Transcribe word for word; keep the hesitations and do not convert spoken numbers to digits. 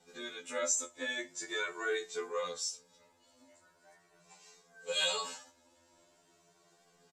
do to dress the pig to get it ready to roast. Well,